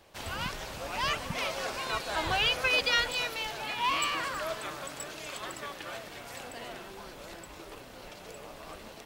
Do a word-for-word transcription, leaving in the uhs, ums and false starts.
I'm waiting for you down here, man.